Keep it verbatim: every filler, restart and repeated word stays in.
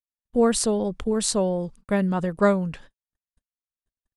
"Poor soul, poor soul," grandmother groaned.